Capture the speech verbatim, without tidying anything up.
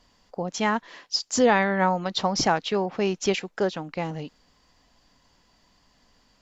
国家，自然而然我们从小就会接触各种各样的